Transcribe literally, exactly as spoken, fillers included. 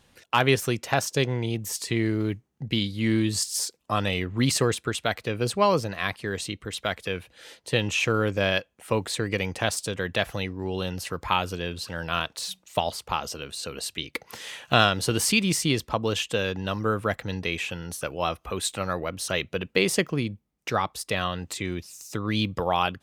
Obviously, testing needs to be used on a resource perspective as well as an accuracy perspective to ensure that folks who are getting tested are definitely rule-ins for positives and are not false positives, so to speak. Um, so the C D C has published a number of recommendations that we'll have posted on our website, but it basically drops down to three broad